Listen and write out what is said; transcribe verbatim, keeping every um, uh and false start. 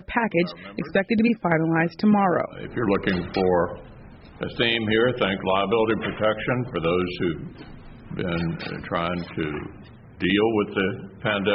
package expected to be finalized tomorrow. If you're looking for a theme here, think liability protection for those who've been trying to deal with the pandemic.